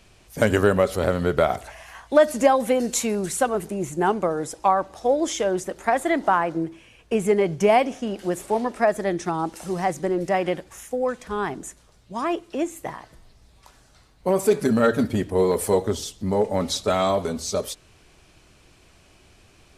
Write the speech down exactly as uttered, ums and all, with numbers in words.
Thank you very much for having me back. Let's delve into some of these numbers. Our poll shows that President Biden is in a dead heat with former President Trump, who has been indicted four times. Why is that? Well, I think the American people are focused more on style than substance.